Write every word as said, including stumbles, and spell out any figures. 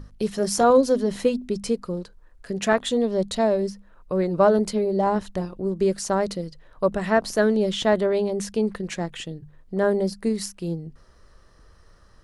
If the soles of the feet be tickled, contraction of the toes or involuntary laughter will be excited, or perhaps only a shuddering and skin contraction, known as goose skin.